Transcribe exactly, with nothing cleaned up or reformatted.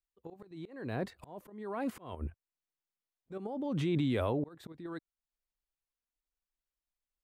over the internet, all from your iPhone. The mobile G D O works with your